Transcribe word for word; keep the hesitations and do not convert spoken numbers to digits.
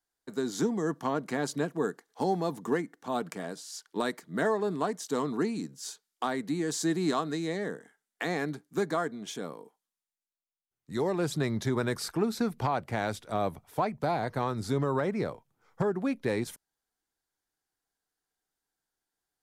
The Zoomer Podcast Network, home of great podcasts like Marilyn Lightstone Reads, Idea City on the Air, and The Garden Show. You're listening to an exclusive podcast of Fight Back on Zoomer Radio, heard weekdays